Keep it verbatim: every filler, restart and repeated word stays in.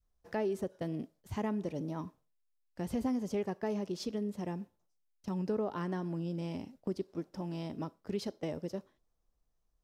가까이 있었던 사람들은요. 그러니까 세상에서 제일 가까이 하기 싫은 사람 정도로 아나 무인의 고집불통에 막 그러셨대요. 그죠?